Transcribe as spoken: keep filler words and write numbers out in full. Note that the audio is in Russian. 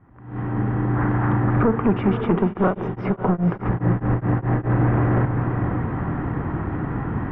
Выключись через двадцать секунд.